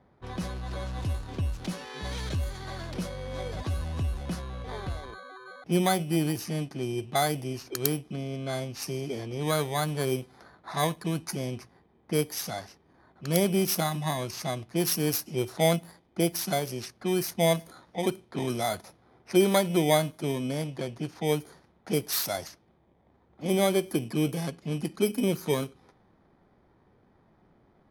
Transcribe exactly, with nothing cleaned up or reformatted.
You might be recently buy this Redmi nine C and you are wondering how to change text size. Maybe somehow some cases your phone text size is too small or too large. So you might want to make the default text size. In order to do that, you need to click on your phone